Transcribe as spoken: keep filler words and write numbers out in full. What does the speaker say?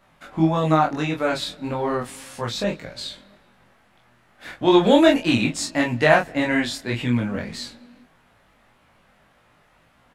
who will not leave us nor forsake us. Well, the woman eats, and death enters the human race.